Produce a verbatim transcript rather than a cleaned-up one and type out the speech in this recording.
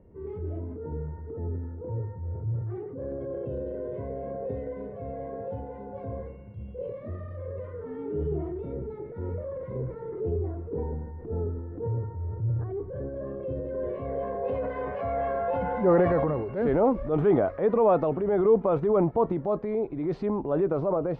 Jo crec que ha conegut, eh? Sí, no? Doncs vinga, he trobat el primer grup, es diuen Poti Poti, i diguéssim, la lletra és la mateixa.